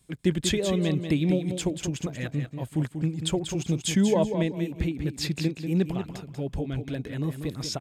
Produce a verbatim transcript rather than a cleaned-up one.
debuterede med en demo i to tusind atten og fulgte den i to tusind tyve op med en E P med titlen Indebrændt, hvorpå man blandt andet finder